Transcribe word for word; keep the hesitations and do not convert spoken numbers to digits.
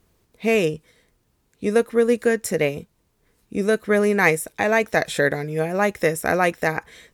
Hey, you look really good today. You look really nice. I like that shirt on you. I like this. I like that.